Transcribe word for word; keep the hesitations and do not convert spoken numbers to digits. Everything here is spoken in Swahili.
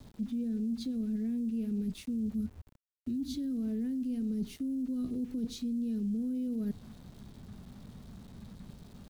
juu ya mche wa rangi ya machungwa. Mche wa rangi ya machungwa uko chini ya moyo wa